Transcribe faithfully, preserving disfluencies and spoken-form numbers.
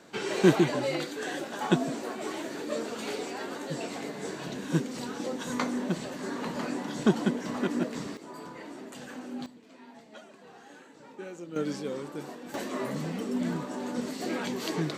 Ya eso no eres yo, ¿viste?